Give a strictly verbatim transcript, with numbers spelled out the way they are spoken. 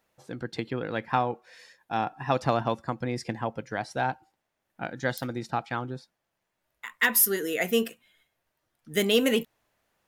in particular, like how uh, how telehealth companies can help address that, uh, address some of these top challenges? Absolutely. I think the name of the